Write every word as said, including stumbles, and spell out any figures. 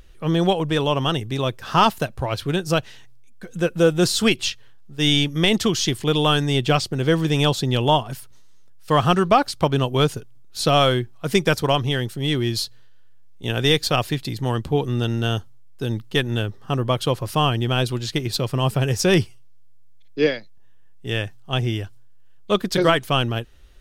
I mean, what would be a lot of money? It'd be like half that price, wouldn't it? So the the the switch, the mental shift, let alone the adjustment of everything else in your life, for a hundred bucks, probably not worth it. So I think that's what I'm hearing from you is, you know, the X R fifty is more important than uh, than getting a hundred bucks off a phone. You may as well just get yourself an iPhone S E. Yeah. Yeah, I hear you. Look, it's a great phone, mate.